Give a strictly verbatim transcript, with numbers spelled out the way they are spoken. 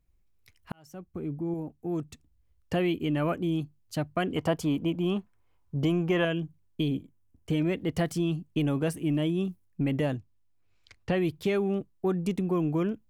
ha sappo e go'o Août tawi ina waɗi cappanɗe tati e ɗiɗi dingiral e temerɗe tati e nogas e nayi medal tawi kewu udditgol ngol